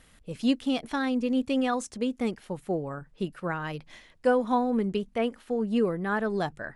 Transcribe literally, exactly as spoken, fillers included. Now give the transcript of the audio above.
"If you can't find anything else to be thankful for," he cried, "go home and be thankful you are not a leper."